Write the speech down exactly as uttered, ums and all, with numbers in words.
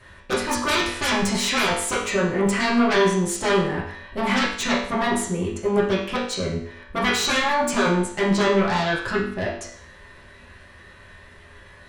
It was great fun to shred citron and tender raisin stoner and help chop the mincemeat in the big kitchen, with its shining tins and general air of comfort.